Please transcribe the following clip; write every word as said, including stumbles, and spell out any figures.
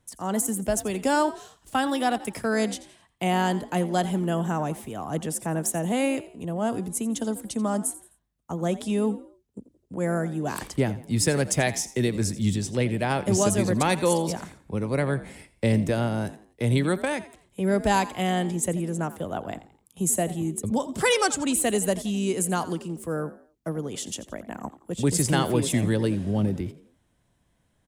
Honest is the best way to go. Finally got up the courage, and I let him know how I feel. I just kind of said, hey, you know what? We've been seeing each other for two months. I like you. Where are you at? Yeah, you sent him a text, and it was, you just laid it out. You it was said, these are my text, goals, yeah. whatever. And uh, and he wrote back. He wrote back, and he said he does not feel that way. He said he's, well, pretty much what he said is that he is not looking for a relationship right now. Which, which is not what you really wanted to